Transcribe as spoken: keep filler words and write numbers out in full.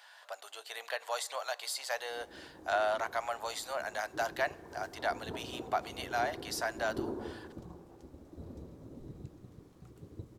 Puan tujuh kirimkan voice note lah. Kesis ada uh, rakaman voice note anda hantarkan, uh, tidak melebihi empat minit lah eh, kisah anda tu.